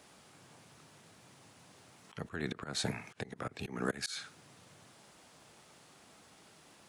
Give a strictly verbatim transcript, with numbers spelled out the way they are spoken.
are pretty depressing. Think about the human race.